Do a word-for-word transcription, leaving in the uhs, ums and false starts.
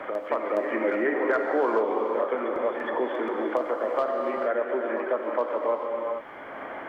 La primăriei, de acolo, atunci va fi scos în fața catarului, care a fost ridicat în fața toată.